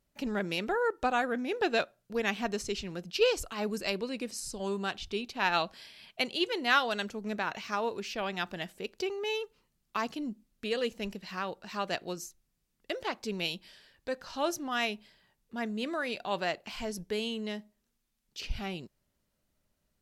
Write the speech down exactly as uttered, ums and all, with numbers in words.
can remember, but I remember that when I had the session with Jess, I was able to give so much detail. And even now when I'm talking about how it was showing up and affecting me, I can barely think of how, how that was impacting me, because my my memory of it has been changed.